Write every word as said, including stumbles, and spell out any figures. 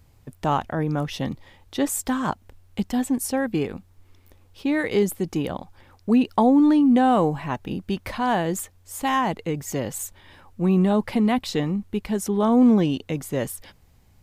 thought or emotion. Just stop. It doesn't serve you. Here is the deal. We only know happy because sad exists. We know connection because lonely exists.